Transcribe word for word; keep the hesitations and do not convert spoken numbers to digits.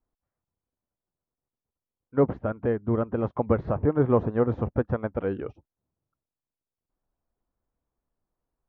No obstante, durante las conversaciones los señores sospechan entre ellos.